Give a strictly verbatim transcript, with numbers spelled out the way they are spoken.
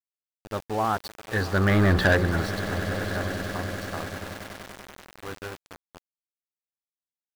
The blot is the main antagonist.